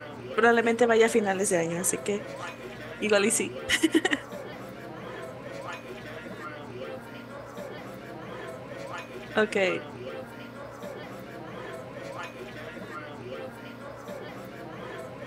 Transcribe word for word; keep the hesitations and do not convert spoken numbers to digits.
Probablemente vaya a finales de año, así que igual y sí. Ok.